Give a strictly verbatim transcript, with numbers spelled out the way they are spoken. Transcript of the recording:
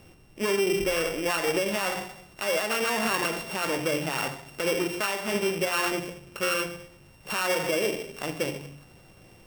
release their water. They have, I, I don't know how much pallet they have, but it was five hundred gallons per pallet day, I think.